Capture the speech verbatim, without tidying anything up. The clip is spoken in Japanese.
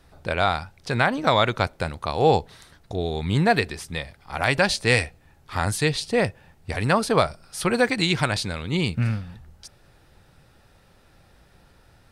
たら、じゃあ何が悪かったのかをこうみんなでですね洗い出して反省してやり直せばそれだけでいい話なのに、うん